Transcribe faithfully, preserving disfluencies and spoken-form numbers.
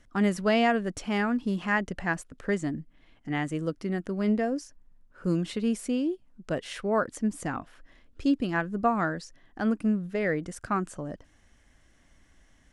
On his way out of the town he had to pass the prison, and as he looked in at the windows, whom should he see but Schwartz himself, peeping out of the bars, and looking very disconsolate.